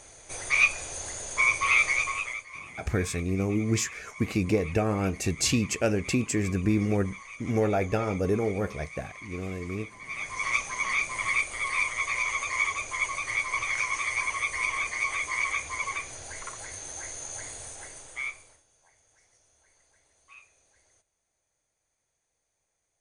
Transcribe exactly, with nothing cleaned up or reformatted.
person. You know, we wish we could get Don to teach other teachers to be more more like Don, but it don't work like that. You know what I mean?